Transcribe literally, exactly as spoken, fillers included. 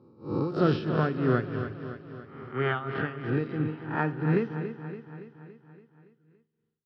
Social direct. We are transmitting as this.